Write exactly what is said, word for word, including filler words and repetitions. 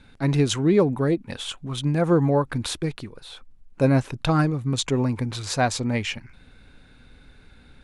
and his real greatness was never more conspicuous than at the time of Mister Lincoln's assassination.